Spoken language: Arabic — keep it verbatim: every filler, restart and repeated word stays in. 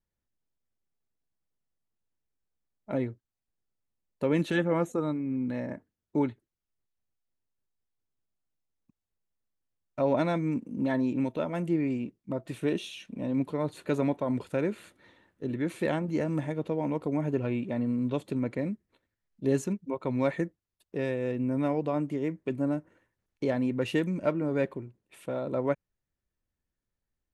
ايوه. طب انت شايفه مثلا، آه، قولي. او انا م- يعني المطاعم عندي بي- ما بتفرقش، يعني ممكن اقعد في كذا مطعم مختلف. اللي بيفرق عندي اهم حاجه طبعا رقم واحد الهي، يعني نظافه المكان. لازم رقم واحد. آه ان انا اوضه عندي عيب ان انا يعني بشم قبل ما باكل، فلو واحد.